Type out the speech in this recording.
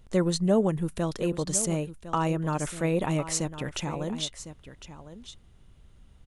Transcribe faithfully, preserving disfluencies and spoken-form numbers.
There was no one who felt able to say, "I am not afraid, I accept your challenge."